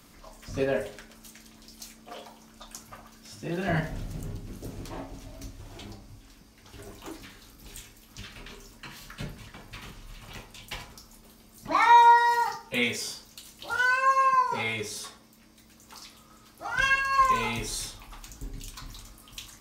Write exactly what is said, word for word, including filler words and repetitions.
Stay there. Stay there. Ace. Ace. Ace.